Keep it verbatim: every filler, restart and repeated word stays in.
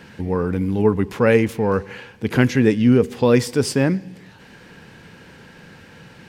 Word. And Lord, we pray for the country that you have placed us in.